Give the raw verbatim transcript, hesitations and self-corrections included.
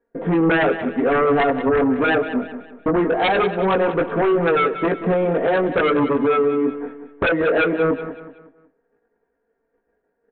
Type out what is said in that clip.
Two matches, you only have one adjustment. So we've added one in between there at fifteen and thirty degrees, so you're able